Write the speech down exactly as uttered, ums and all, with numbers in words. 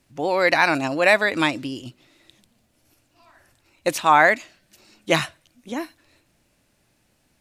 bored, I don't know, whatever it might be. It's hard. Yeah, yeah.